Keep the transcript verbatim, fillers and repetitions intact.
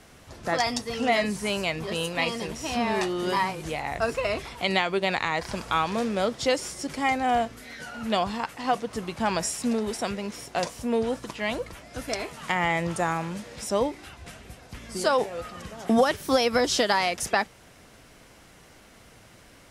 That cleansing, cleansing and being nice and, and smooth. Nice. Yes. Okay. And now we're gonna add some almond milk just to kind of, you know, help it to become a smooth, something, a smooth drink. Okay. And um, so. So, what flavor should I expect?